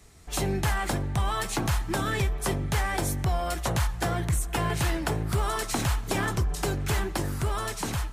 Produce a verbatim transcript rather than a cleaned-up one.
Чем даже очень, но я тебя испорчу. Только скажи мне, хочешь, я буду кем ты хочешь.